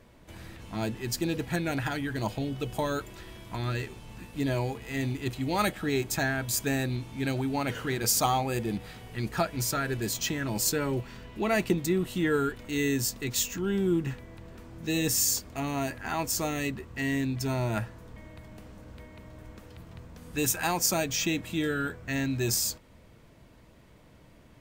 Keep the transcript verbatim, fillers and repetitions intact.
Uh, it's going to depend on how you're going to hold the part. Uh, you know, and if you want to create tabs, then, you know, we want to create a solid and, and cut inside of this channel. So what I can do here is extrude this uh, outside and uh, this outside shape here and this